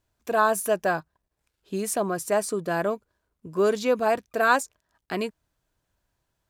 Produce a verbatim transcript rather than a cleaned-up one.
त्रास जाता. ही समस्या सुदारूंक गरजेभायर त्रास आनी